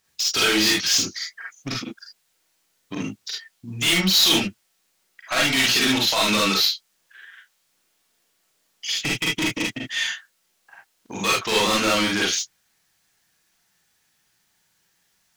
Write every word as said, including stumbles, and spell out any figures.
Tutturabilecek misin? Dim sum hangi ülkenin mutfağındandır? Uzak doğudan devam ederiz.